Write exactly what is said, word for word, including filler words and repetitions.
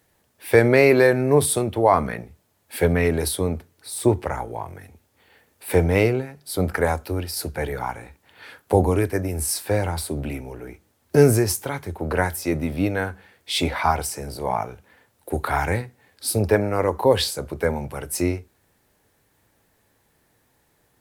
Femeile nu sunt oameni, femeile sunt supra-oameni. Femeile sunt creaturi superioare, pogorâte din sfera sublimului, înzestrate cu grație divină și har senzual, cu care suntem norocoși să putem împărți